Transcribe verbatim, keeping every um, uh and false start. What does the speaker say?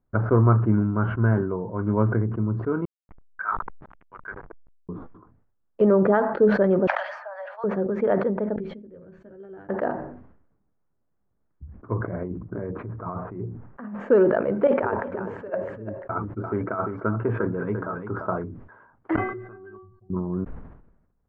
Trasformarti in un marshmallow ogni volta che ti emozioni. In un cactus ogni volta che sono nervosa, così la gente capisce che devono stare alla larga. Ok, eh, ci sta, sì. Assolutamente il cactus. Il cactus, il cactus, anche sceglierei il cactus, sai. Non